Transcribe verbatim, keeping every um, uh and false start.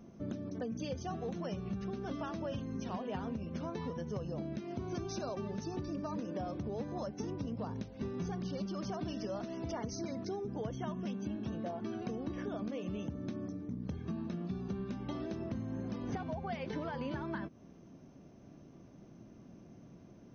本届消博会充分发挥桥梁与窗口的作用，增设五千平方米的国货精品馆，向全球消费者展示中国消费精品的独特魅力。消博会除了琳琅满